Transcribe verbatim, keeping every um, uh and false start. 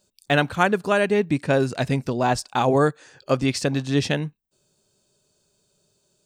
And I'm kind of glad I did, because I think the last hour of the extended edition